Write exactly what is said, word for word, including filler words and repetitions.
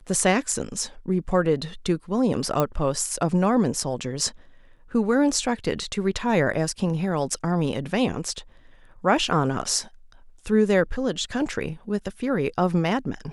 The Saxons reported Duke William's outposts of Norman soldiers, who were instructed to retire as King Harold's army advanced, rush on us through their pillaged country with the fury of madmen.